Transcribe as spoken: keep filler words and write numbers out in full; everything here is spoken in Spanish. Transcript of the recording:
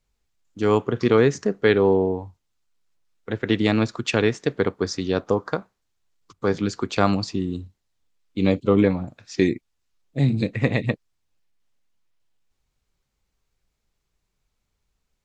Yo prefiero este, pero preferiría no escuchar este, pero pues si ya toca, pues lo escuchamos y, y no hay problema. Sí.